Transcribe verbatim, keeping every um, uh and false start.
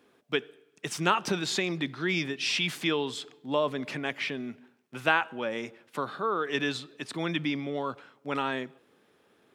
but it's not to the same degree that she feels love and connection that way. For her, it is, it's going to be more when I